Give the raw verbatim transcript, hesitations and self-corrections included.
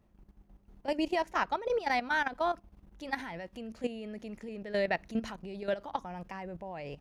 วิธีรักษาก็ไม่ได้มีอะไรมากนะก็กินอาหารแบบกินคลีนกินคลีนไปเลยแบบกินผักเยอะๆแล้วก็ออกกำลังกายบ่อยๆ